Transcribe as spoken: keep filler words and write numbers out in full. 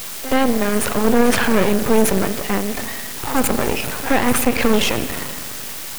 Batman orders her imprisonment and, possibly, her execution.